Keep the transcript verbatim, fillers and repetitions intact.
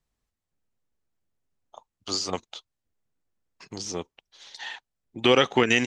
بالظبط. بالظبط. دورك وننهي